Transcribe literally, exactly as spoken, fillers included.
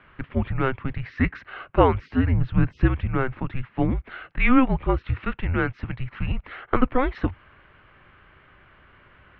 fourteen rand twenty-six. Pound sterling is worth seventeen rand forty-four. The euro will cost you fifteen rand seventy-three. And the price of